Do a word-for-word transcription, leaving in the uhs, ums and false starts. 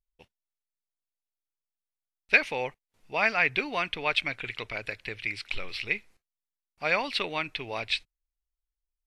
Therefore, while I do want to watch my critical path activities closely, I also want to watch